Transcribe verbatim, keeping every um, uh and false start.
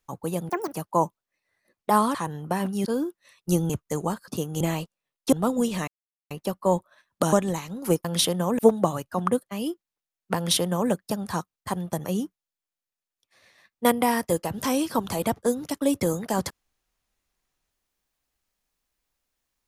của dân cho cô. Đó thành bao nhiêu thứ, nhưng nghiệp từ quá khứ thiện nghiệp này chúng mới nguy hại cho cô, bởi quên lãng việc bằng sự nỗ lực vun bồi công đức ấy, bằng sự nỗ lực chân thật, thanh tịnh ý. Nanda tự cảm thấy không thể đáp ứng các lý tưởng cao thượng